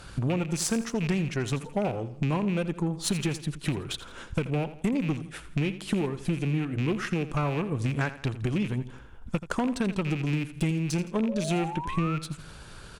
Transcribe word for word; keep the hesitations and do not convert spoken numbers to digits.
one of the central dangers of all non-medical suggestive cures, that while any belief may cure through the mere emotional power of the act of believing, the content of the belief gains an undeserved appearance of